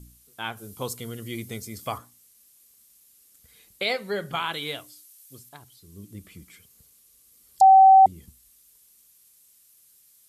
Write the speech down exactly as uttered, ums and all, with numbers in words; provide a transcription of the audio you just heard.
After the post-game interview, he thinks he's fine. Everybody else was absolutely putrid.